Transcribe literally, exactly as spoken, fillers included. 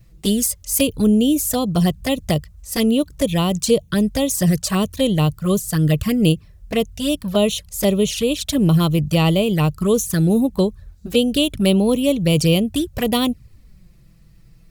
तीस से उन्नीस सौ बहत्तर तक संयुक्त राज्य अंतर सहछात्र लाक्रोस संगठन ने प्रत्येक वर्ष सर्वश्रेष्ठ महाविद्यालय लाक्रोस समूह को विंगेट मेमोरियल वैजयंती प्रदान